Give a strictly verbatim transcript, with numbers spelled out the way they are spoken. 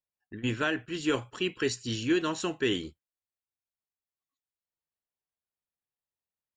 lui valent plusieurs prix prestigieux dans son pays.